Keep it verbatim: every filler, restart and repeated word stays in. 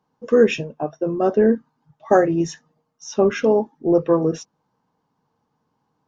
version of the Mother Party's social liberalism.